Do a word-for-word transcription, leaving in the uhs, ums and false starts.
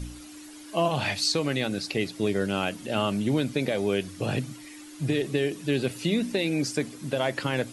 Oh, I have so many on this case, believe it or not. Um, you wouldn't think I would, but there, there, there's a few things that, that I kind of